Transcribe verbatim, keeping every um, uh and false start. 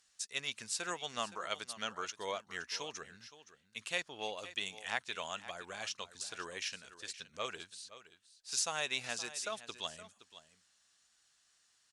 Any considerable number of its members grow up mere children, incapable of being acted on by rational consideration of distant motives, society has itself to blame